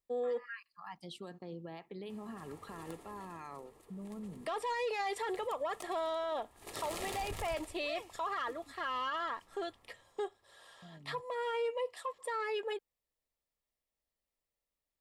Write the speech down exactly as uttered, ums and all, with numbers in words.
เขาอาจจะชวนไปแวะไปเล่นเขาหาลูกค้าหรือเปล่านุ่นก็ใช่ไงฉันก็บอกว่าเธอเขาไม่ได้เฟรนชิพเขาหาลูกค้าคือทำไมไม่เข้าใจไม่